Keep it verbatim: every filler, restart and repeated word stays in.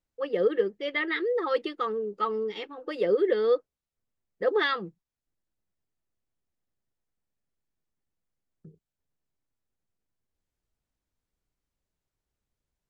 có giữ được cái đó nắm thôi, chứ còn còn em không có giữ được, đúng không?